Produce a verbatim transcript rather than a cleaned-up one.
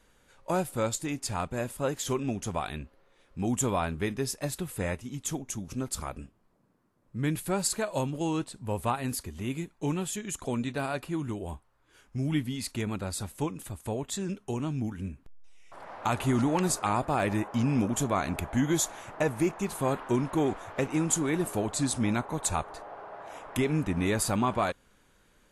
og er første etape af Frederikssund-motorvejen. Motorvejen ventes at stå færdig i to tusind og tretten. Men først skal området, hvor vejen skal ligge, undersøges grundigt af arkæologer. Muligvis gemmer der sig fund fra fortiden under mulden. Arkæologernes arbejde, inden motorvejen kan bygges, er vigtigt for at undgå, at eventuelle fortidsminder går tabt. Gennem det nære samarbejde